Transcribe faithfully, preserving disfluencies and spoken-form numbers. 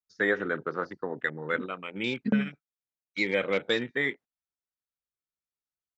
Entonces, ella se le empezó así como que a mover la manita, y de repente